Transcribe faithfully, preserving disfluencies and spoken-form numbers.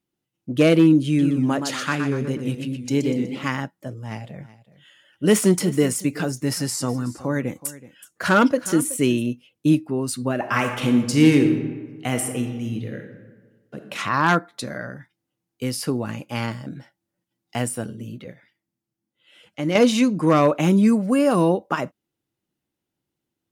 getting you much higher than if you didn't have the ladder. Listen to this because this is so important. Competency equals what I can do as a leader, but character is who I am as a leader. And as you grow, and you will by